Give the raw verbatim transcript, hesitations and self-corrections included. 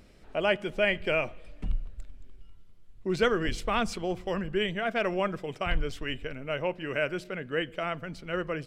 I'd like to thank uh, who's ever responsible for me being here. I've had a wonderful time this weekend, and I hope you have. It's been a great conference, and everybody's